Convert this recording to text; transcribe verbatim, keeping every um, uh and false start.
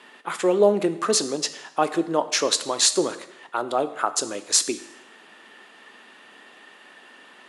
After a long imprisonment, I could not trust my stomach, and I had to make a speech.